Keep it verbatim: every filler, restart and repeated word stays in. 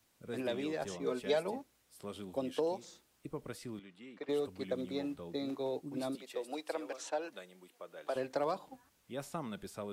en la vida ha sido el diálogo con todos. Creo que también tengo un ámbito muy transversal para el trabajo.